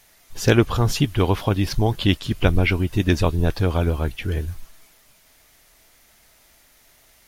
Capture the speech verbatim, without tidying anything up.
C'est le principe de refroidissement qui équipe la majorité des ordinateurs à l'heure actuelle.